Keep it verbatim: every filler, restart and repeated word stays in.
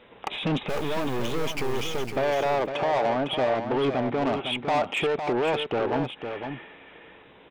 Since that one resistor is so bad out of tolerance, I believe I'm going to spot check the rest of them.